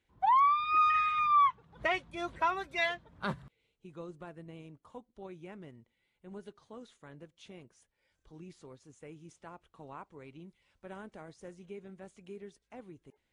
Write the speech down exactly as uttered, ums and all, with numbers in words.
Thank you, come again. Uh. He goes by the name Coke Boy Yemen and was a close friend of Chinks. Police sources say he stopped cooperating, but Antar says he gave investigators everything.